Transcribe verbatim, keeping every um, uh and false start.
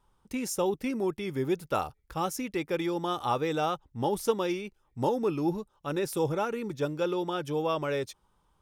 થી સૌથી મોટી વિવિધતા ખાસી ટેકરીઓમાં આવેલા મૌસમઈ, મૌમલુહ અને સોહરારીમ જંગલોમાં જોવા મળે છે.